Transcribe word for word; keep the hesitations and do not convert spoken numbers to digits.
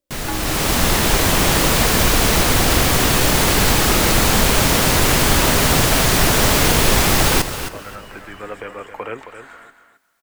দুই বেলা ব্যবহার করেন।